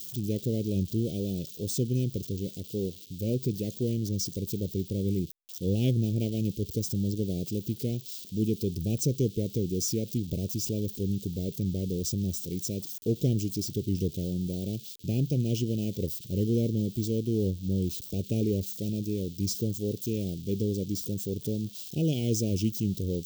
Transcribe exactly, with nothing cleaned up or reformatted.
ďakovať len tu, ale aj osobne, pretože ako veľké ďakujem, sme si pre teba pripravili live nahrávanie podcastu Mozgová atletika. Bude to dvadsiateho piateho desiateho v Bratislave v podniku Bite and Bite do osemnásť tridsať. Okamžite si to píš do kalendára. Dám tam naživo najprv regulárnu epizódu o mojich patáliách v Kanade, o diskomforte a vedou za diskomfortom, ale aj za žitím toho